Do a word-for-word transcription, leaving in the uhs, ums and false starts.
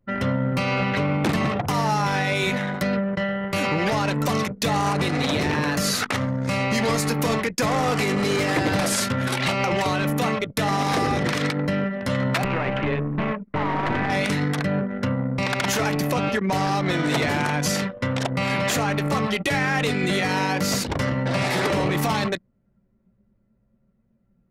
I wanna fuck a dog in the ass. He wants to fuck a dog in the ass. I wanna fuck a dog. That's right, kid. I tried to fuck your mom in the ass. Tried to fuck your dad in the ass. Could only find the